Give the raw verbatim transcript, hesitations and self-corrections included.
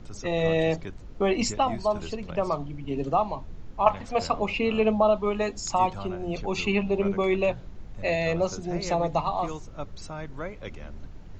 Ee, böyle İstanbul'dan dışarı gidemem gibi gelirdi ama artık mesela o şehirlerin bana böyle sakinliği, o şehirlerin böyle e, nasıl diyeyim sana daha az